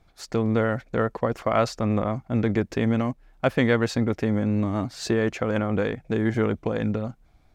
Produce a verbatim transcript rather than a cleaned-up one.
still they're they're quite fast and uh, and a good team. You know, I think every single team in uh, C H L, you know, they they usually play in the